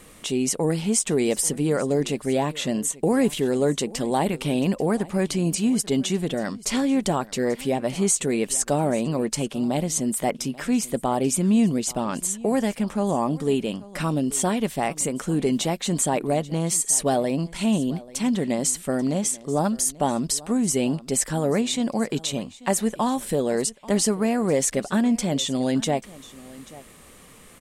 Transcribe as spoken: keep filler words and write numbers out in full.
or a history of severe allergic reactions, or if you're allergic to lidocaine or the proteins used in Juvederm. Tell your doctor if you have a history of scarring or taking medicines that decrease the body's immune response or that can prolong bleeding. Common side effects include injection site redness, swelling, pain, tenderness, firmness, lumps, bumps, bruising, discoloration, or itching. As with all fillers, there's a rare risk of unintentional injection.